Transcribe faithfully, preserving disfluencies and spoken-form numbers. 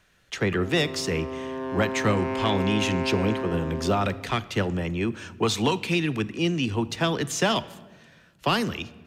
Trader Vic's, a retro Polynesian joint with an exotic cocktail menu, was located within the hotel itself. Finally,